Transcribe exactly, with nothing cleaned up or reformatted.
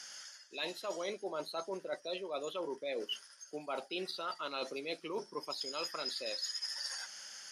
L'any següent començà a contractar jugadors europeus, convertint-se en el primer club professional francès.